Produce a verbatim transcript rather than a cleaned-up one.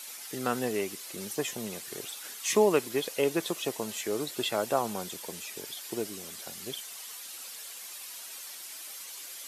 bilmem nereye gittiğimizde şunu yapıyoruz. Şu olabilir, evde Türkçe konuşuyoruz, dışarıda Almanca konuşuyoruz. Bu da bir yöntemdir.